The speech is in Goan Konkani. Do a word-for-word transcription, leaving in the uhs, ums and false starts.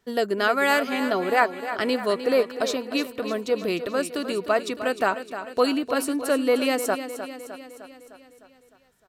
लग्ना वेळार हें न्हवऱ्याक आनी व्हंकलेक अशें गिफ्ट म्हणजे भेटवस्तू दिवपाची प्रथा पयलींपासून चल्लेली आसा.